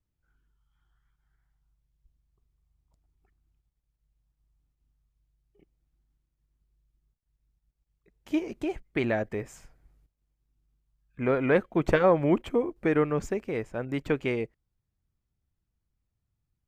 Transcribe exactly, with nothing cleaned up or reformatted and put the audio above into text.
¿Qué, qué es Pilates? Lo, lo he escuchado mucho, pero no sé qué es. Han dicho que...